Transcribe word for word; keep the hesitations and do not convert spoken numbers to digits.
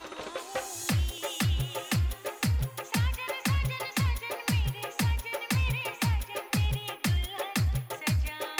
साजन साजन मेरे साजन मेरे साजन तेरी दुल्हन सजाऊंगी।